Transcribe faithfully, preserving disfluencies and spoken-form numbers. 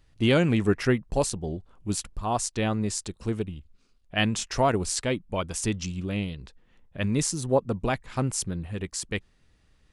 The only retreat possible was to pass down this declivity, and try to escape by the sedgy land, and this is what the Black Huntsman had expected.